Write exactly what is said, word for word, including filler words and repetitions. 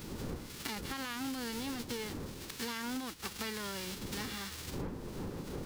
แต่ถ้าล้างมือนี่มันจะล้างหมดออกไปเลยนะคะ